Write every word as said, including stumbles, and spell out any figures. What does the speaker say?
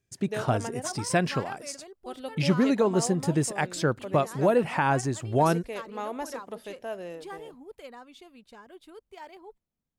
It's because it's decentralized. You should really go listen to this excerpt, but what it has is one